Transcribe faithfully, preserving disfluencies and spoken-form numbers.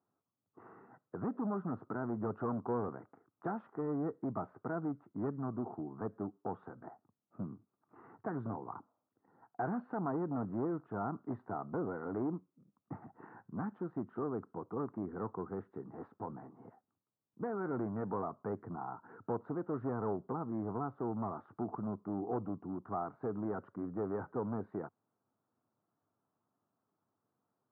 Vetu možno spraviť o čomkoľvek. Ťažké je iba spraviť jednoduchú vetu o sebe. Hm. Tak znova. Raz sa ma jedno dievča, istá Beverly, na čo si človek po toľkých rokoch ešte nespomenie. Beverly nebola pekná. Pod svetožiarou plavých vlasov mala spuchnutú, odutú tvár sedliačky v deviatom mesiaci.